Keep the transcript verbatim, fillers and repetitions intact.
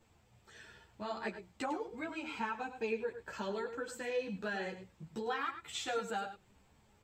Well, I don't really have a favorite color per se, but black shows up